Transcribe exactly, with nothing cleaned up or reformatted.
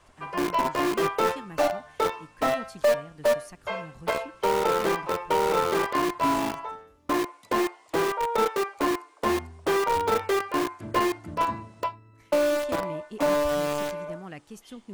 une confirmation et que vont-ils faire de ce sacrement reçu? Confirmer et appris, c'est évidemment la question que nous